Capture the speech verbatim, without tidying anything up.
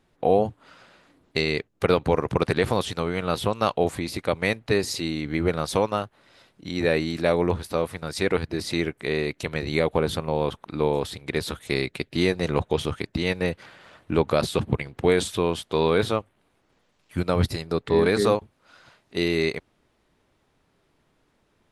o, eh, perdón, por, por teléfono si no vive en la zona o físicamente si vive en la zona. Y de ahí le hago los estados financieros, es decir, que que me diga cuáles son los, los ingresos que, que tiene, los costos que tiene, los gastos por impuestos, todo eso. Y una vez teniendo Ok, todo ok. eso, eh,